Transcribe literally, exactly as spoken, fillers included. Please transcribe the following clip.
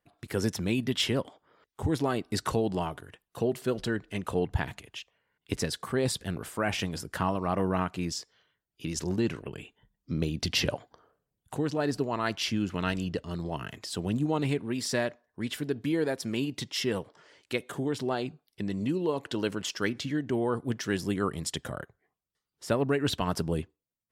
because it's made to chill. Coors Light is cold lagered, cold filtered, and cold packaged. It's as crisp and refreshing as the Colorado Rockies. It is literally made to chill. Coors Light is the one I choose when I need to unwind. So when you want to hit reset, reach for the beer that's made to chill. Get Coors Light in the new look delivered straight to your door with Drizzly or Instacart. Celebrate responsibly.